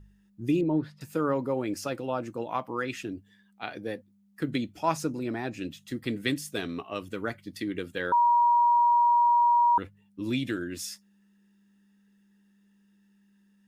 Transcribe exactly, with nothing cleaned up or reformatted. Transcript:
the most thoroughgoing psychological operation uh, that could be possibly imagined to convince them of the rectitude of their leaders.